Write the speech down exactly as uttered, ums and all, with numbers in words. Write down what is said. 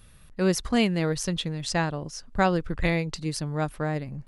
It was plain they were cinching their saddles, probably preparing to do some rough riding.